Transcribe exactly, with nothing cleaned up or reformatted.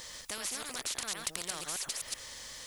There was not much time to be lost.